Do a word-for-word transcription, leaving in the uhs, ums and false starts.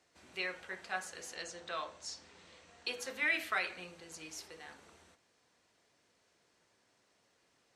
their pertussis as adults. It's a very frightening disease for them.